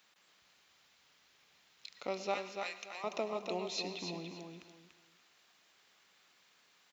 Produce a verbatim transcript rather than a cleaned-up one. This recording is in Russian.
казань айтматова дом седьмой